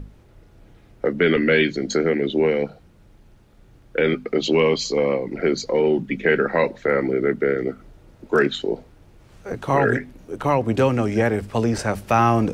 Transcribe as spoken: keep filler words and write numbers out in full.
have been amazing to him as well. And as well as um, his old Decatur Hawk family, they've been graceful. Uh, Carl, we, Carl, we don't know yet if police have found